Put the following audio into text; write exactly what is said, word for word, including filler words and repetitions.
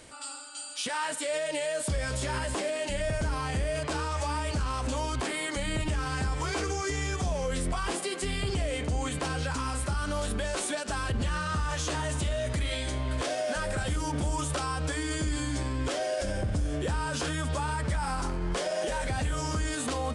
Счастье не свет, счастье не рай, это война внутри меня. Я вырву его из пасти теней, пусть даже останусь без света дня. Счастье крик на краю пустоты. Я жив пока, я горю изнутри.